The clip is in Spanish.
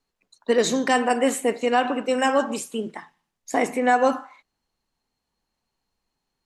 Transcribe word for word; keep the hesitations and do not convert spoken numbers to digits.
pero es un cantante excepcional porque tiene una voz distinta, ¿sabes? Tiene una voz